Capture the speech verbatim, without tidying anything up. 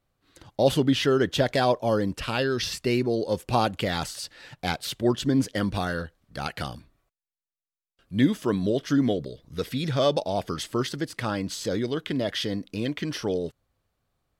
Also, be sure to check out our entire stable of podcasts at sportsmans empire dot com. New from Moultrie Mobile, the Feed Hub offers first-of-its-kind cellular connection and control